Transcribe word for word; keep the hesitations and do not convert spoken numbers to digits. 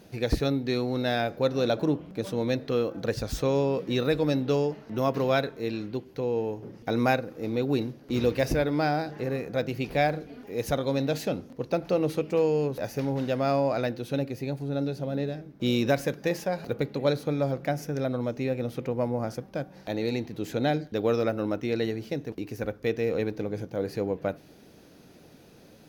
de un acuerdo de la Cruz, que en su momento rechazó y recomendó no aprobar el ducto al mar en Mewin, y lo que hace la Armada es ratificar esa recomendación. Por tanto, nosotros hacemos un llamado a las instituciones que sigan funcionando de esa manera y dar certezas respecto a cuáles son los alcances de la normativa que nosotros vamos a aceptar a nivel institucional, de acuerdo a las normativas y leyes vigentes, y que se respete obviamente lo que se estableció por parte.